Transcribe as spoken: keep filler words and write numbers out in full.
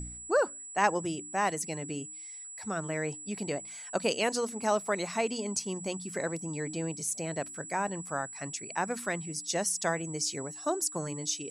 Woo! That will be, that is going to be, come on, Larry, you can do it. Okay, Angela from California. Heidi and team, thank you for everything you're doing to stand up for God and for our country. I have a friend who's just starting this year with homeschooling, and she